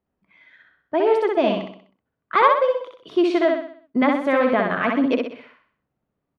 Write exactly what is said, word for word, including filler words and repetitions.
But here's the thing. I don't think he should have necessarily done that. I think if